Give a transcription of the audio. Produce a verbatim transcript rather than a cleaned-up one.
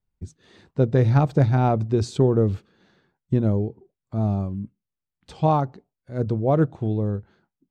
that they have to have this sort of, you know, um, talk at the water cooler